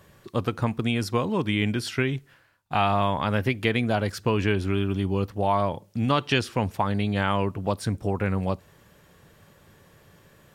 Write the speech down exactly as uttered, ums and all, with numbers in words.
of the company as well, or the industry. Uh, and I think getting that exposure is really, really worthwhile, not just from finding out what's important and what